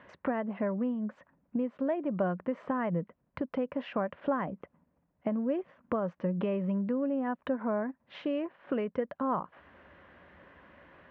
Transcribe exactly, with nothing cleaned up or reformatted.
spread her wings, Miss Ladybug decided to take a short flight, and with Buster gazing dully after her, she flitted off.